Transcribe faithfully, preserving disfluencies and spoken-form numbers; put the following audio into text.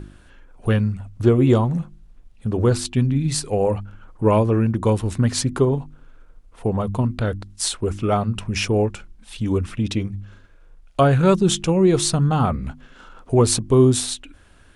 When very young, in the West Indies, or rather in the Gulf of Mexico, for my contacts with land were short, few and fleeting, I heard the story of some man who was supposed